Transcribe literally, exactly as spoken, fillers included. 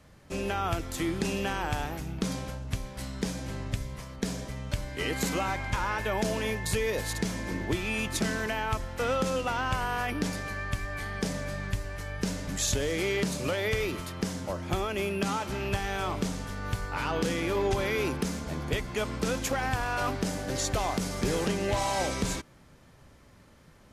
Not tonight. It's like I don't exist when we turn out the light. You say it's late, or honey, not now. I lay awake and pick up the trowel and start building walls.